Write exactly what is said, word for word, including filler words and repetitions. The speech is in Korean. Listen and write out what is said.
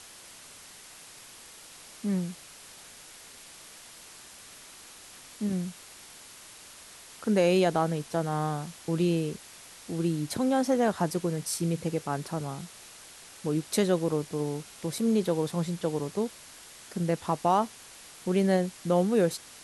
음. 음. 근데 에이야, 나는 있잖아. 우리, 우리 이 청년 세대가 가지고 있는 짐이 되게 많잖아. 뭐, 육체적으로도, 또 심리적으로, 정신적으로도. 근데 봐봐. 우리는 너무 열심히